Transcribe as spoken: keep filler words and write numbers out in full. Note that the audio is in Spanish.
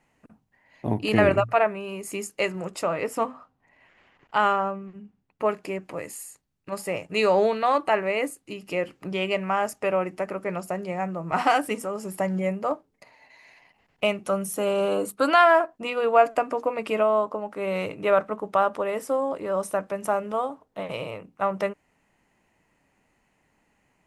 Ok. Y la verdad para mí sí es es mucho eso. Am, Porque pues, no sé, digo uno tal vez y que lleguen más, pero ahorita creo que no están llegando más y solo se están yendo. Entonces, pues nada, digo, igual tampoco me quiero como que llevar preocupada por eso, yo estar pensando, eh, aún tengo